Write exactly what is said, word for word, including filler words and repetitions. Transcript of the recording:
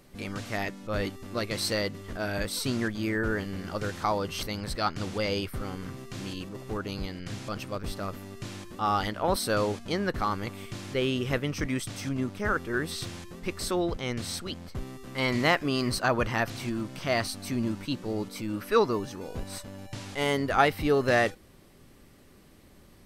Gamercat, but like I said, uh, senior year and other college things got in the way from me recording and a bunch of other stuff. Uh, and also, in the comic, they have introduced two new characters, Pixel and Sweet. And that means I would have to cast two new people to fill those roles. And I feel that